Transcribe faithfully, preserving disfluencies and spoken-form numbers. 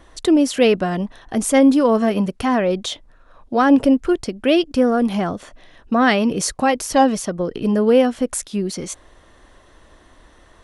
to Miss Rayburn and send you over in the carriage. One can put a great deal on health. Mine is quite serviceable in the way of excuses.